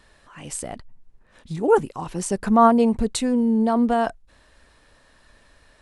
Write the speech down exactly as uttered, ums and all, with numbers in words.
I said. "You're the officer commanding platoon number—"